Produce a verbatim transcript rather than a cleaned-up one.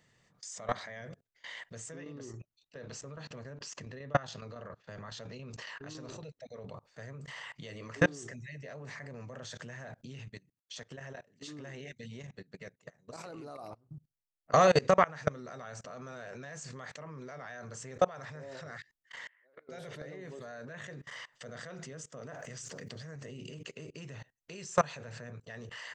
الصراحة يعني. بس أنا إيه بس إمم. بس أنا رُحت مكتبة إسكندرية بقى عشان أجرّب فاهم، عشان إيه، عشان إمم. آخُد التجربة فاهم، يعني مكتبة إمم. إسكندرية دي أول حاجة من برّه شكلها يهبِد، شكلها لأ، شكلها إمم. يهبل، يهبل بجد يعني بُص أحلى من إيه القلعة. آه طبعًا أحلى من القلعة يا اسطى، ما أنا آسف مع احترامي من القلعة يعني، بس هي طبعًا أحلى من آه. القلعة أيوه بتاع مش ده هنتكلم فإيه، في وسط. فداخل فدخلت يا اسطى لأ يا اسطى أنت متخيل أنت إيه، إيه ك إيه إيه ده، إيه الصرح ده فاهم، يعني